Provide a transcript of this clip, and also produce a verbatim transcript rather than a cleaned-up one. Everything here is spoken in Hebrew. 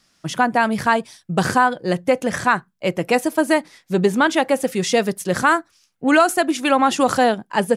משכנתא עמיחי בחר לתת לך את הכסף הזה, ובזמן שהכסף יושב אצלך, הוא לא עושה בשבילו משהו אחר. אז